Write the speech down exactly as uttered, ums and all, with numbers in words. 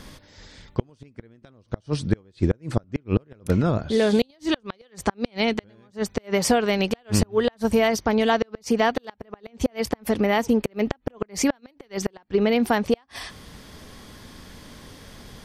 ¿Cómo se incrementan los casos de obesidad infantil, Gloria López Navas? Los niños y los mayores también, ¿eh? Tenemos este desorden y claro, mm. según la Sociedad Española de Obesidad, la prevalencia de esta enfermedad se incrementa progresivamente desde la primera infancia